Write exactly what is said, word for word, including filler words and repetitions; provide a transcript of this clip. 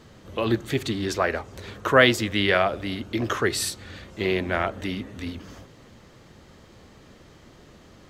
fifty years later. Crazy the uh, the increase in uh, the the